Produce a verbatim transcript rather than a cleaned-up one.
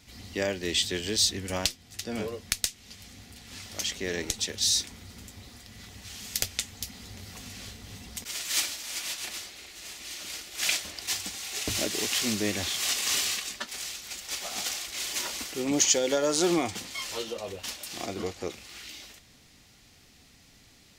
yer değiştiririz İbrahim, değil mi? Doğru. Başka yere geçeriz. Hadi oturun beyler. Durmuş, çaylar hazır mı? Hazır abi. Hadi bakalım.